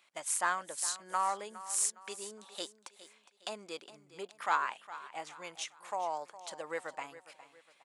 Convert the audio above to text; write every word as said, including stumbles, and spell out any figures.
That sound of snarling, spitting hate ended in mid-cry as Wrench crawled to the riverbank.